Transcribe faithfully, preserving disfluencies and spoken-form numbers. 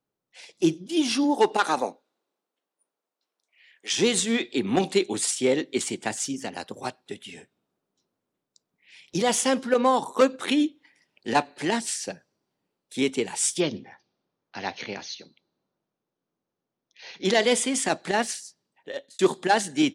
Et dix jours auparavant, Jésus est monté au ciel et s'est assis à la droite de Dieu. Il a simplement repris la place qui était la sienne à la création. Il a laissé sa place, sur place des